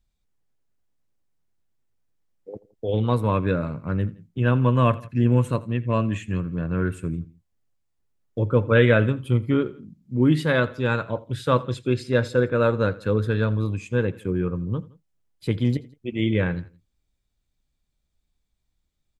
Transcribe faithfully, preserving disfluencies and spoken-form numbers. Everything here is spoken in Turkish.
Olmaz mı abi ya? Hani inan bana artık limon satmayı falan düşünüyorum yani öyle söyleyeyim. O kafaya geldim çünkü bu iş hayatı yani altmışlı altmış beşli yaşlara kadar da çalışacağımızı düşünerek söylüyorum bunu. Çekilecek gibi değil yani.